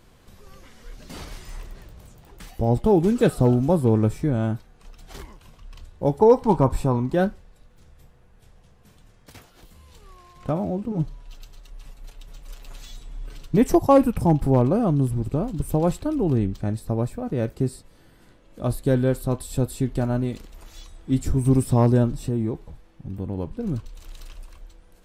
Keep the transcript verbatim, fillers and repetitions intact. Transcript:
Balta olunca savunma zorlaşıyor ha. Ok ok mu kapışalım, gel. Tamam, oldu mu? Ne çok haydut kampı var la yalnız burada. Bu savaştan dolayı, yani savaş var ya, herkes askerler satış çatışırken hani iç huzuru sağlayan şey yok. Ondan olabilir mi?